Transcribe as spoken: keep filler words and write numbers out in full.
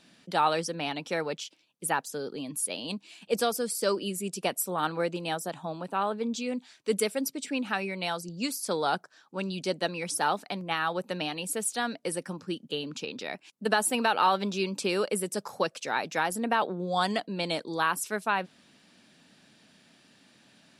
dollars a manicure, which is absolutely insane. It's also so easy to get salon-worthy nails at home with Olive and June. The difference between how your nails used to look when you did them yourself and now with the Mani system is a complete game changer. The best thing about Olive and June, too, is it's a quick dry. Dries in about one minute, lasts for five